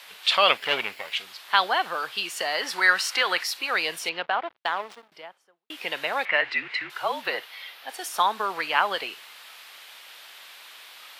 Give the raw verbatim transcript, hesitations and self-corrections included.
a ton of COVID infections. However, he says we're still experiencing about a thousand deaths a week in America due to COVID. That's a somber reality.